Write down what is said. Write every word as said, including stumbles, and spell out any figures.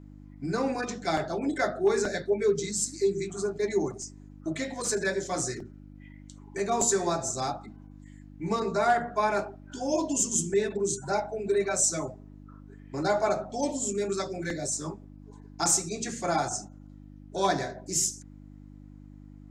Não mande carta. A única coisa é, como eu disse em vídeos anteriores, o que, que você deve fazer? Pegar o seu WhatsApp, mandar para todos os membros da congregação. Mandar para todos os membros da congregação a seguinte frase: olha,